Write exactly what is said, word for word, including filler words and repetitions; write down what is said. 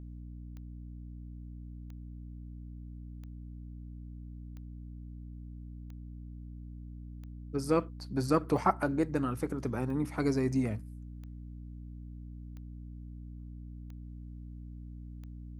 بالظبط بالظبط، وحقك جدا على فكرة تبقى اناني في حاجة زي دي يعني.